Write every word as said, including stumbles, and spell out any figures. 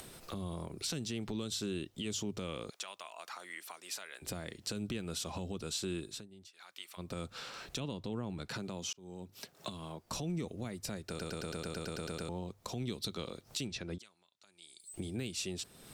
呃，圣经不论是耶稣的教导啊，他与法利赛人在争辩的时候，或者是圣经其他地方的教导，都让我们看到说，呃，空有外在的的的的的的空有这个金钱的样貌，但你你内心